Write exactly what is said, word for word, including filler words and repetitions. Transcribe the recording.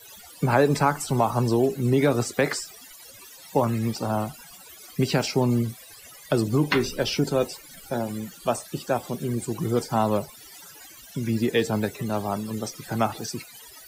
einen halben Tag zu machen, so mega Respekt. Und äh, mich hat schon also wirklich erschüttert, ähm, was ich da von ihm so gehört habe, wie die Eltern der Kinder waren und was die vernachlässigt